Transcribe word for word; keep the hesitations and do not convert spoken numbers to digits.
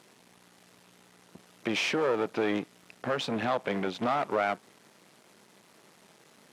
be sure that the person helping does not wrap